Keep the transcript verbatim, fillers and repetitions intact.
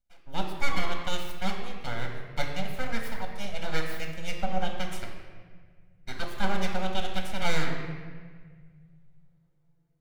What's better to Stanley Park, pag-informal sa Kote University niya sa mga taksi. Ito sa mga taksi na yun.